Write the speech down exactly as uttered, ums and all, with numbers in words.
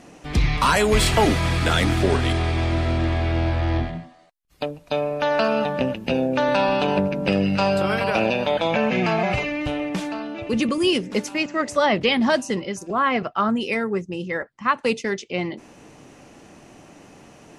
Iowa's Hope nine forty. Would you believe it's FaithWorks Live? Dan Hudson is live on the air with me here at Pathway Church in